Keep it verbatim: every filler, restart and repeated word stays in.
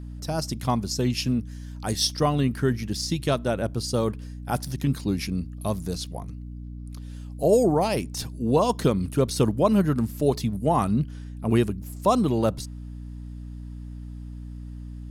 fantastic conversation. I strongly encourage you to seek out that episode after the conclusion of this one. All right, welcome to episode one hundred forty-one, and we have a fun little episode